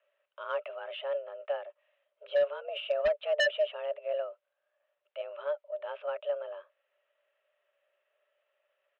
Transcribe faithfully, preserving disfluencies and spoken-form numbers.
आठ वर्षांनंतर जेव्हा मी शेवटच्या दिवशी शाळेत गेलो तेव्हा उदास वाटलं मला.